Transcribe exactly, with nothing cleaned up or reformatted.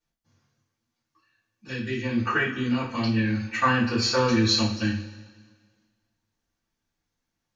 They begin creeping up on you, trying to sell you something.